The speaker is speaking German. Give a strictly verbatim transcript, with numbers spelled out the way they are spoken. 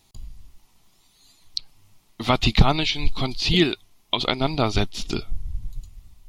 Vatikanischen Konzil auseinandersetzte.